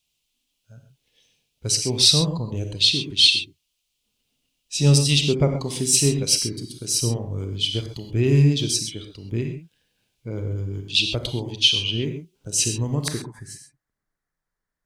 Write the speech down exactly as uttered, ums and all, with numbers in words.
Parce qu'on sent qu'on est attaché au péché. Si on se dit, je ne peux pas me confesser parce que de toute façon, euh, je vais retomber, je sais que je vais retomber, euh, j'ai pas trop envie de changer, ben c'est le moment de se confesser.